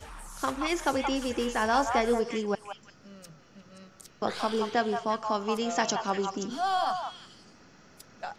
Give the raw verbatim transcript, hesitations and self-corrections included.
Complaints committee meetings are now scheduled weekly when were completed before convening such a committee.